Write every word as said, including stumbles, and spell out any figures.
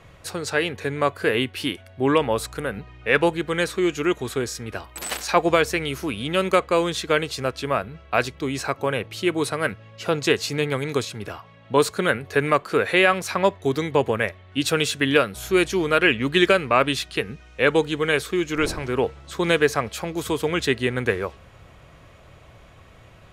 선사인 덴마크 에이피 몰러 머스크는 에버기븐의 소유주를 고소했습니다. 사고 발생 이후 이 년 가까운 시간이 지났지만 아직도 이 사건의 피해 보상은 현재 진행형인 것입니다. 머스크는 덴마크 해양상업고등법원에 이천이십일 년 수에즈 운하를 육 일간 마비시킨 에버기븐의 소유주를 상대로 손해배상 청구 소송을 제기했는데요.